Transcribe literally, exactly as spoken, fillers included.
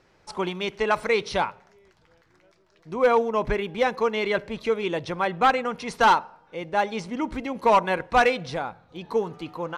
Ascoli mette la freccia. due a uno per i bianconeri al Picchio Village, ma il Bari non ci sta e dagli sviluppi di un corner pareggia i conti con